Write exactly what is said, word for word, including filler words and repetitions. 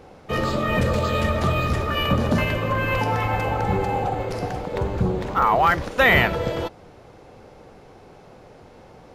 Oh, I'm thin.